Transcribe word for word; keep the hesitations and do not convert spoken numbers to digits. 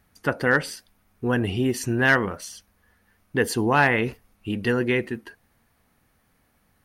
stutters when he's nervous. That's why he delegated